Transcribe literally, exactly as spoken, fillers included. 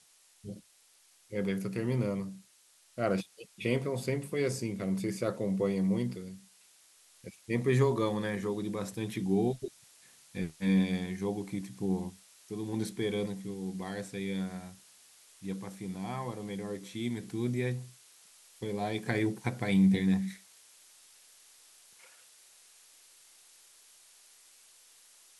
É, deve estar terminando. Cara, Champions sempre foi assim, cara. Não sei se você acompanha muito, né? É sempre jogão, né? Jogo de bastante gol. É, jogo que, tipo, todo mundo esperando que o Barça ia, ia pra final, era o melhor time e tudo, e aí foi lá e caiu pra, pra Inter, né?